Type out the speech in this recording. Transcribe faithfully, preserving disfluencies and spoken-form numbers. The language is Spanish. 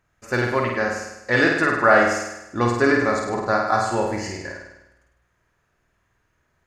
Telefónicas, el Enterprise los teletransporta a su oficina.